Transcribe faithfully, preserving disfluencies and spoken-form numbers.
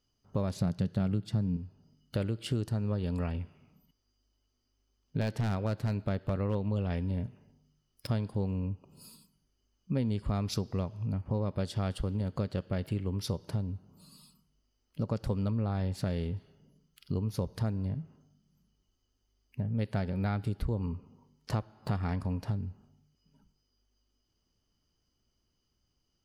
ประวัติศาสตร์จะจารึกท่านจะลึกชื่อท่านว่าอย่างไรและถ้าหากว่าท่านไปปรโลกเมื่อไหร่เนี่ยท่านคงไม่มีความสุขหรอกนะเพราะว่าประชาชนเนี่ยก็จะไปที่หลุมศพท่านแล้วก็ถมน้ำลายใส่หลุมศพท่านเนี่ยนะไม่ต่างจากน้ำที่ท่วมทับทหารของท่าน